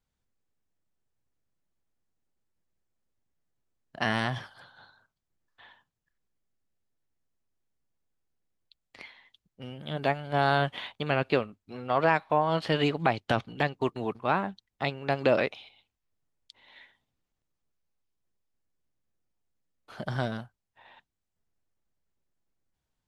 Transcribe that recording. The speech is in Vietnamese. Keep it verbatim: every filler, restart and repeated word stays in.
À, ừ, nhưng mà đang ờ, nhưng mà nó kiểu nó ra có series có bảy tập, đang cụt ngủn quá, anh đang đợi.